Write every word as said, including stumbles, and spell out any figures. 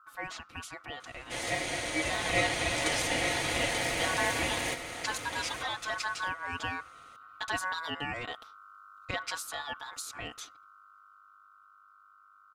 Just because you pay attention to a reader, it doesn't mean you know it. It just said I'm sweet.